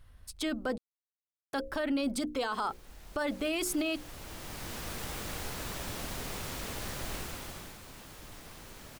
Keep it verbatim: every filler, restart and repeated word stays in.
च बजीर तखर ने जित्तेआ हा, पर देस ने